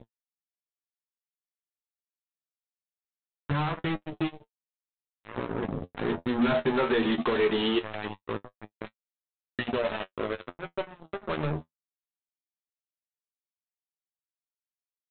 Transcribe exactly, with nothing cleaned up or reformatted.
una tienda de licorería y todo. Bueno.